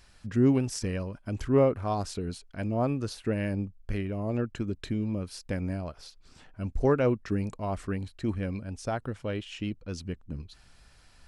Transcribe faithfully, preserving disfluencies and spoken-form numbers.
drew in sail, and threw out hawsers, and on the strand paid honour to the tomb of Sthenelus, and poured out drink offerings to him, and sacrificed sheep as victims.